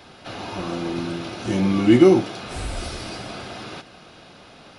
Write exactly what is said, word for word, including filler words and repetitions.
And in we go.